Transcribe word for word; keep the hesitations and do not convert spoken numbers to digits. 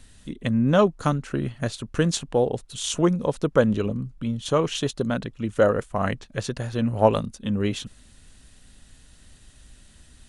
In no country has the principle of the swing of the pendulum been so systematically verified as it has in Holland in recent years.